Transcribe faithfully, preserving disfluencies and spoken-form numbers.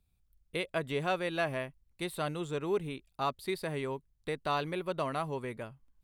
ਇਹ ਅਜਿਹਾ ਵੇਲਾ ਹੈ ਕਿ ਸਾਨੂੰ ਜ਼ਰੂਰ ਹੀ ਆਪਸੀ ਸਹਿਯੋਗ ਤੇ ਤਾਲਮੇਲ ਵਧਾਉਣਾ ਹੋਵੇਗਾ।